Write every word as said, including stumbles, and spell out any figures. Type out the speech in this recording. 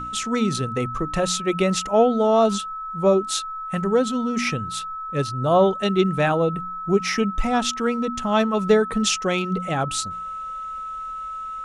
this reason they protested against all laws, votes, and resolutions as null and invalid which should pass during the time of their constrained absence.